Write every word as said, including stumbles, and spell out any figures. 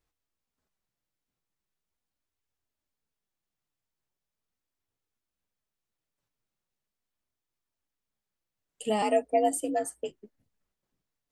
Claro, queda así más rico.